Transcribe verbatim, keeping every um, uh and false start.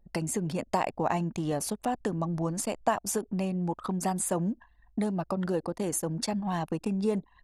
Cánh rừng hiện tại của anh thì xuất phát từ mong muốn sẽ tạo dựng nên một không gian sống, nơi mà con người có thể sống chan hòa với thiên nhiên